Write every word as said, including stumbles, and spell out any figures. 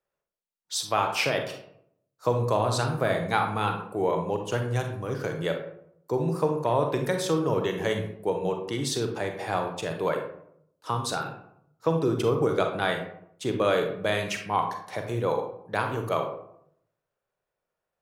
Svatek không có dáng vẻ ngạo mạn của một doanh nhân mới khởi nghiệp, cũng không có tính cách sôi nổi điển hình của một kỹ sư PayPal trẻ tuổi. Thompson không từ chối buổi gặp này chỉ bởi Benchmark Capital đã yêu cầu.